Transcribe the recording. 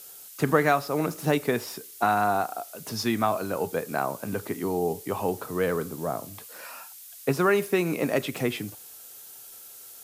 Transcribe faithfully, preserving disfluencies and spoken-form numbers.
Tim Brighouse, I want us to take us uh, to zoom out a little bit now and look at your, your whole career in the round. Is there anything in education